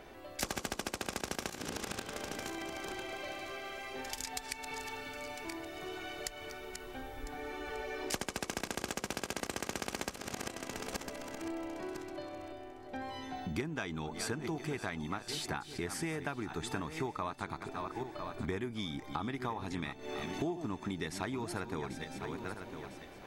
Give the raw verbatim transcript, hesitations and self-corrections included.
現代の戦闘形態にマッチした エスエーダブリュー としての評価は高く、ベルギー、アメリカをはじめ多くの国で採用されており、